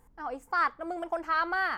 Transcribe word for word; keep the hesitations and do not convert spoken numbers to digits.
เอาไอ้สัตว์แล้วมึงเป็นคนทำอ่ะ